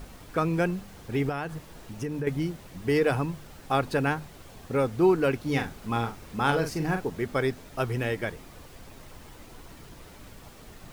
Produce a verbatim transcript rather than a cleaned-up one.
कंगन, रिवाज, जिन्दगी, बेरहम, अर्चना र दो लडकियाँमा माला सिन्हाको विपरीत अभिनय गरे।